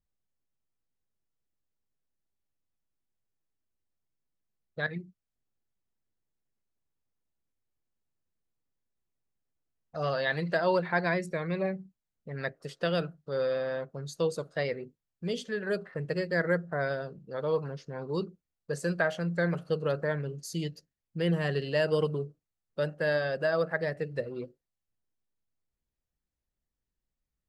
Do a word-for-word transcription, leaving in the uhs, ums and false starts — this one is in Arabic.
يعني اه يعني انت اول حاجة عايز تعملها انك تشتغل في في مستوصف خيري، مش للربح. انت كده كده الربح آه، يعتبر مش موجود، بس انت عشان تعمل خبرة، تعمل صيت منها لله برضو. فانت ده اول حاجة هتبدأ بيها.